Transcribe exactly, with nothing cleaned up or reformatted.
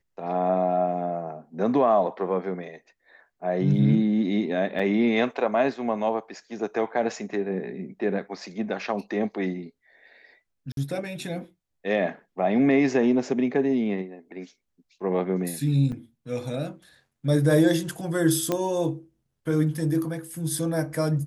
Tá dando aula, provavelmente. Aí, uhum. aí entra mais uma nova pesquisa até o cara se inteira, inteira, conseguir achar um tempo e... Justamente, né? É, vai um mês aí nessa brincadeirinha aí, né? Brin... Provavelmente. Sim, aham. Mas daí a gente conversou para eu entender como é que funciona aquela